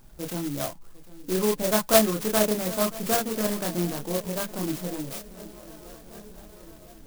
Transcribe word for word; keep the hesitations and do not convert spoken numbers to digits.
대통령. 이후 백악관 로즈가든에서 기자회견을 갖는다고 백악관이 설명했습니다.